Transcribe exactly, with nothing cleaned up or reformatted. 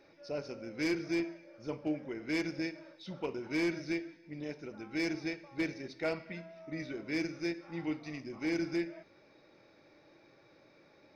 salsa de verde, zamponco è verde, zuppa de verde, minestra de verde, verze scampi, riso è verde, involtini de verde.